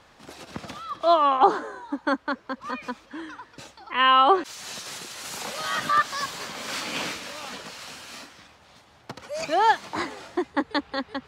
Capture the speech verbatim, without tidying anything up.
Oh! Ow.